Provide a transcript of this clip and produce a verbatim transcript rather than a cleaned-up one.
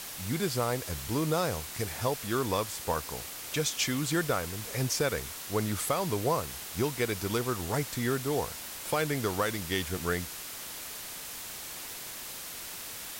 U Design at Blue Nile can help your love sparkle. Just choose your diamond and setting. When you found the one, you'll get it delivered right to your door. Finding the right engagement ring